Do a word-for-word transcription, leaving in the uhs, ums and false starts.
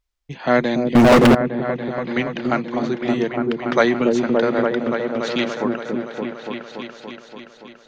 had an important mint and possibly a tribal center and Muslim fort.